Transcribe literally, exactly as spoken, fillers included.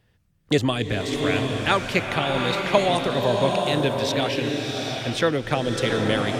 is my best friend, Outkick columnist, co-author of our book End of Discussion, conservative commentator Mary